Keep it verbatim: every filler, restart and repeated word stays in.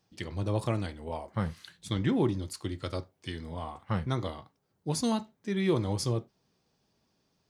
っていうかまだわからないのは、はい、その料理の作り方っていうのは、はい、なんか教わってるような教わ